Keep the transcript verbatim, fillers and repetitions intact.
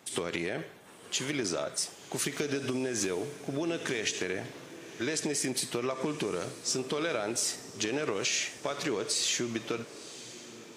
istorie, civilizați, cu frică de Dumnezeu, cu bună creștere, les nesimțitori la cultură, sunt toleranți, generoși, patrioți și iubitori.